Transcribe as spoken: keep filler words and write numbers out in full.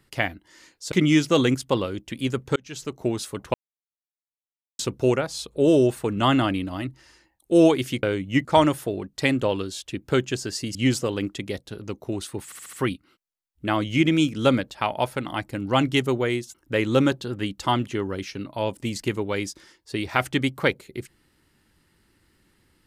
can. So you can use the links below to either purchase the course for twelve dollars, support us, or for nine ninety-nine. Or if you go, you can't afford ten dollars to purchase a C C, use the link to get the course for free. Now, Udemy limit how often I can run giveaways. They limit the time duration of these giveaways, so you have to be quick. If